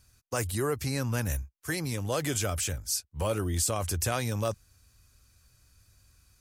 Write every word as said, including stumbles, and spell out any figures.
Like European linen, premium luggage options, buttery soft Italian leather.